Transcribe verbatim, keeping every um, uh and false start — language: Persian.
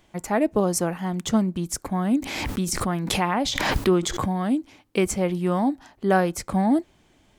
برتر بازار همچون بیت کوین، بیت کوین کش، دوج کوین، اتریوم، لایت کوین